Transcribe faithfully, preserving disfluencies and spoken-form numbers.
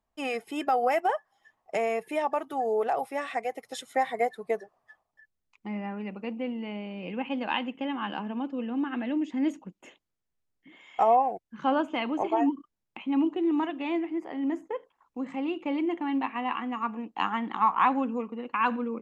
في بوابة آه، فيها برضو لقوا فيها حاجات، اكتشفوا فيها حاجات وكده. أنا لو بجد ال- الواحد لو قعد يتكلم على الاهرامات واللي هم عملوه مش هنسكت. اه خلاص، لا بص، احنا والله. م... احنا ممكن المره الجايه نروح نسال المستر ويخليه يكلمنا كمان بقى على عن عن عن عبو الهول، كنت لك عبو الهول.